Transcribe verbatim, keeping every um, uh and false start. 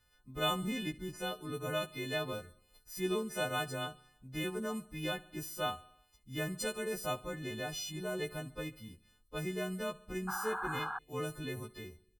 ब्राह्मी लिपीचा उलगडा केल्यावर सिलोनचा राजा देवनमपियाटिस्सा यांच्याकडे सापडलेल्या शिलालेखांपैकी पहिल्यांदा प्रिन्सेपने ओळखले होते।